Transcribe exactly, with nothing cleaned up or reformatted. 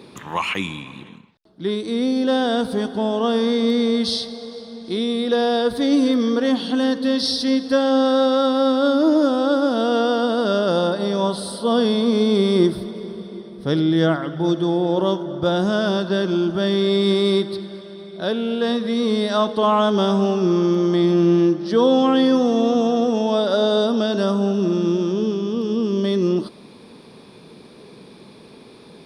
الرحيم. لإيلاف قريش إيلافهم رحلة الشتاء والصيف فليعبدوا رب هذا البيت الذي أطعمهم من جوع وآمنهم